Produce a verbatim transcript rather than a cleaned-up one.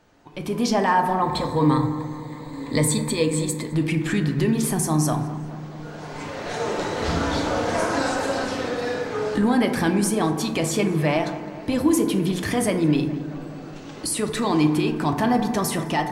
était déjà là avant l'Empire romain. La cité existe depuis plus de deux mille cinq cents ans. Loin d'être un musée antique à ciel ouvert, Pérouse est une ville très animée. Surtout en été, quand un habitant sur quatre